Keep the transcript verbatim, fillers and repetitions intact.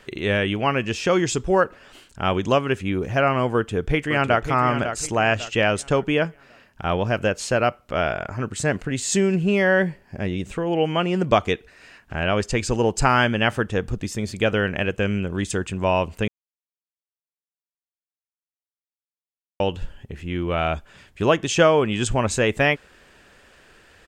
uh, you want to just show your support, uh, we'd love it if you head on over to patreon.com slash Jazztopia. Uh, we'll have that set up uh, one hundred percent pretty soon here. Uh, you can throw a little money in the bucket. Uh, it always takes a little time and effort to put these things together and edit them, the research involved. Things if you uh, if you like the show and you just want to say thanks.